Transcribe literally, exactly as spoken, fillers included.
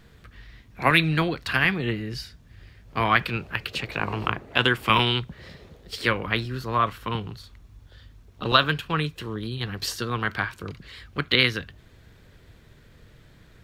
I don't even know what time it is. Oh, I can I can check it out on my other phone. Yo, I use a lot of phones. eleven twenty-three, and I'm still in my bathroom. What day is it?